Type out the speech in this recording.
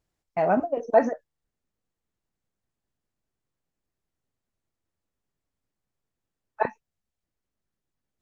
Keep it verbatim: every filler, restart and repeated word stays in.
Ela mesma. Mas